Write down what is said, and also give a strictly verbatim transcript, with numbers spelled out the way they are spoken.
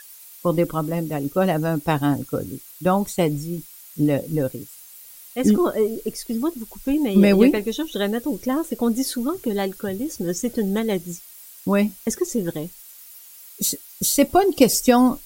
pour des problèmes d'alcool avait un parent alcoolique. Donc, ça dit le, le risque. Est-ce qu'on, excuse-moi de vous couper, mais, mais il y a, oui. il y a quelque chose que je voudrais mettre au clair, c'est qu'on dit souvent que l'alcoolisme, c'est une maladie. Oui. Est-ce que c'est vrai? C'est pas une question